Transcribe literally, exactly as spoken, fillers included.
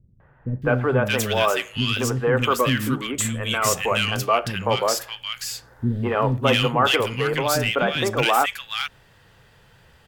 That's where that That's thing where was. That thing was. It was there for about two weeks, two and now it's what, ten bucks, twelve bucks? You know, like you know, the market will stabilize, but I think a lot.